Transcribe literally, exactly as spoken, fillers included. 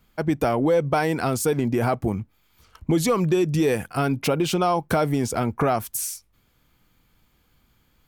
capital where buying and selling dey happen. Museum dey there and traditional carvings and crafts.